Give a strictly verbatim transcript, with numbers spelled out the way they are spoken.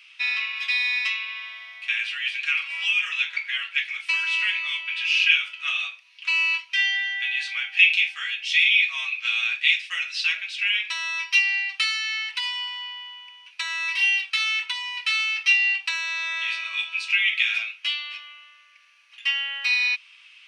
Okay, so we're using kind of a floater lick up here. I'm picking the first string open to shift up. And using my pinky for a G on the eighth fret of the second string. Using the open string again.